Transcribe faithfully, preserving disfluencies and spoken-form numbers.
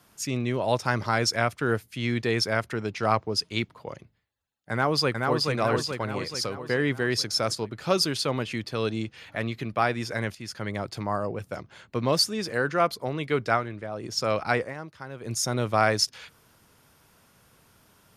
seen new all-time highs after a few days after the drop was ApeCoin. And that was like and that was like fourteen dollars and twenty-eight cents. So very, very successful because there's so much utility and you can buy these N F Ts coming out tomorrow with them. But most of these airdrops only go down in value. So I am kind of incentivized